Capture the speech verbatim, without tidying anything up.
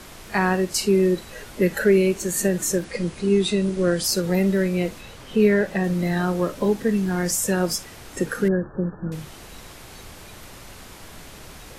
attitude that creates a sense of confusion. We're surrendering it here and now. We're opening ourselves to clear thinking.